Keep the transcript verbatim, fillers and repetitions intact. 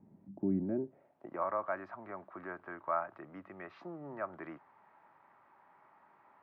고 있는 여러 가지 성경 구절들과 이제 믿음의 신념들이